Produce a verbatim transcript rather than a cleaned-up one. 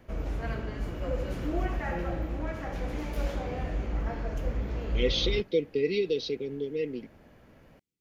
Hai scelto il periodo secondo me migliore.